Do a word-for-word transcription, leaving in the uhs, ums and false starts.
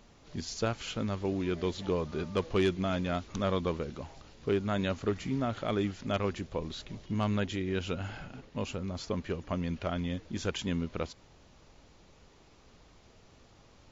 i zawsze nawołuje do zgody, do pojednania narodowego. Pojednania w rodzinach, ale i w narodzie polskim. I mam nadzieję, że może nastąpi opamiętanie i zaczniemy pracować.